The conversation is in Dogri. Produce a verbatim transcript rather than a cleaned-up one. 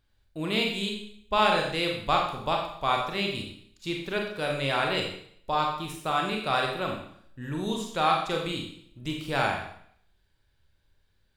उ'नें गी भारत दे बक्ख-बक्ख पात्रें गी चित्रत करने आह्‌ले पाकिस्तानी कार्यक्रम लूज़ टाक च बी दिक्खेआ ऐ।